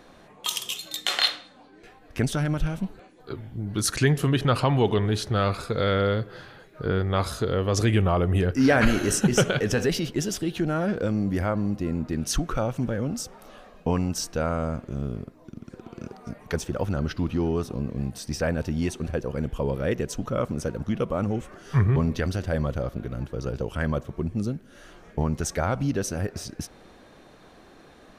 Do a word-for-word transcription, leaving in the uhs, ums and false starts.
Kennst du Heimathafen? Es klingt für mich nach Hamburg und nicht nach, äh, nach äh, was Regionalem hier. Ja, nee, es ist, tatsächlich ist es regional. Ähm, wir haben den, den Zughafen bei uns und da äh, ganz viele Aufnahmestudios und, und Designateliers und halt auch eine Brauerei. Der Zughafen ist halt am Güterbahnhof mhm. und die haben es halt Heimathafen genannt, weil sie halt auch Heimat verbunden sind. Und das Gabi, das ist, ist